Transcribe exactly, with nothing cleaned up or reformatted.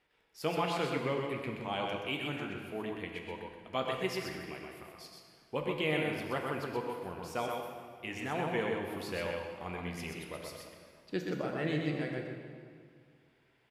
So much so he wrote and compiled an eight hundred forty page book about the history of microphones. What began as a reference book for himself is now available for sale on the museum's website. Just about anything I could